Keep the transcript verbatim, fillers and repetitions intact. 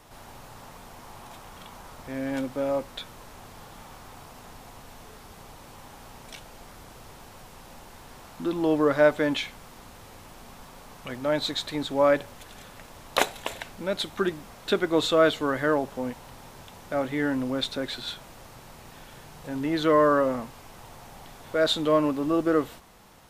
and about a little over a half inch, like nine sixteenths wide, and that's a pretty typical size for a Harrow point out here in West Texas. And these are uh, fastened on with a little bit of